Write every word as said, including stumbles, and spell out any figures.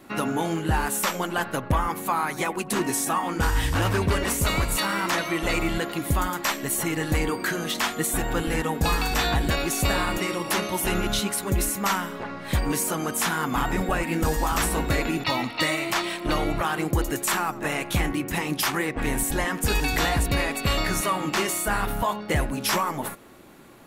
The moonlight, someone light the bonfire. Yeah, we do this all night. Love it when it's summertime. Every lady looking fine. Let's hit a little kush, let's sip a little wine. I love your style, little dimples in your cheeks when you smile. Miss summertime, I've been waiting a while, so baby bump that. Low riding with the top back, candy paint dripping. Slam to the glass backs, cause on this side, fuck that, we drama.